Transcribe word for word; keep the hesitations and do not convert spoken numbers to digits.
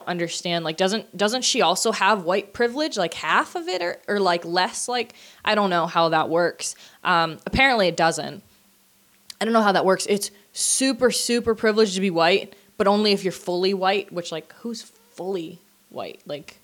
understand, like, doesn't doesn't she also have white privilege, like half of it, or, or like less? Like, I don't know how that works. Um, apparently it doesn't. I don't know how that works. It's super, super privileged to be white, but only if you're fully white, which, like, who's fully white? Like,